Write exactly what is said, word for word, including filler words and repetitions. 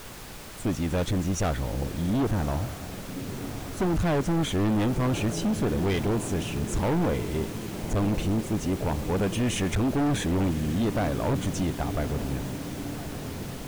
自己则趁机下手，以逸待劳。宋太宗时年方十七岁的魏州刺史曹伟，曾凭自己广博的知识，成功使用以逸待劳之计打败过敌人。